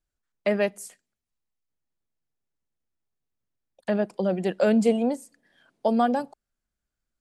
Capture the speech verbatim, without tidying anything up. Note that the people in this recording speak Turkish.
Evet. Evet olabilir. Önceliğimiz onlardan